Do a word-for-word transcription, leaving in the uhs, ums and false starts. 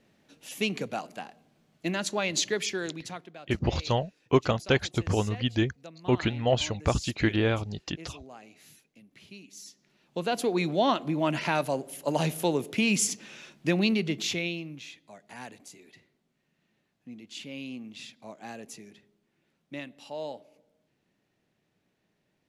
Et pourtant, aucun texte pour nous guider, aucune mention particulière ni titre. Well, that's what we want. We want to have a, a life full of peace. Then we need to change our attitude. We need to change our attitude. Man, Paul,